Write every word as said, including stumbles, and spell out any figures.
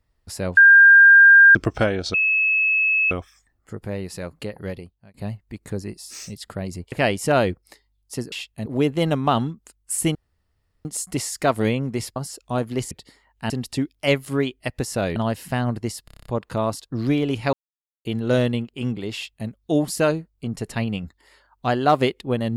yourself. To prepare yourself. Prepare yourself. Get ready, okay? Because it's it's crazy. Okay, so it says, and within a month since discovering this, I've listened and listened to every episode, and I've found this podcast really helpful in learning English and also entertaining. I love it when a